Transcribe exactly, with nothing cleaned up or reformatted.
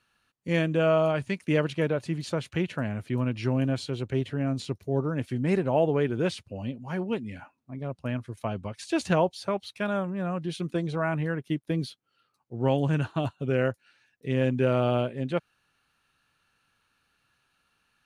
And uh, I think the average guy dot t v slash Patreon, if you want to join us as a Patreon supporter. And if you made it all the way to this point, why wouldn't you? I got a plan for five bucks. Just helps, helps kind of, you know, do some things around here to keep things rolling there. And, uh, and just